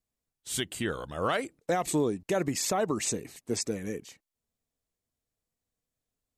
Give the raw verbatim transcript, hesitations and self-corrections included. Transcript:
secure. Am I right? Absolutely. Got to be cyber safe this day and age.